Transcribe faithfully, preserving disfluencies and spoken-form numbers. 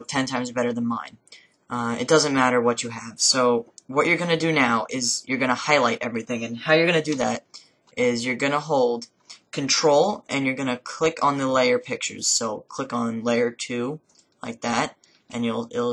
ten times better than mine. Uh, it doesn't matter what you have. So what you're going to do now is you're going to highlight everything. And how you're going to do that is you're going to hold Control and you're going to click on the layer pictures. So click on layer two like that, and you'll it'll